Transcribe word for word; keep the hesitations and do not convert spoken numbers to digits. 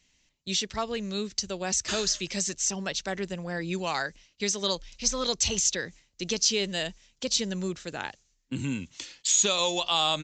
You should probably move to the West Coast because it's so much better than where you are. Here's a little here's a little taster to get you in the get you in the mood for that. Mm-hmm. So um,